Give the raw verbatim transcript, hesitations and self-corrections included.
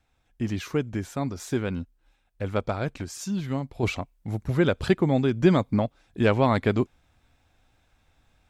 et les chouettes dessins de Sévanie. Elle va paraître le six juin prochain. Vous pouvez la précommander dès maintenant et avoir un cadeau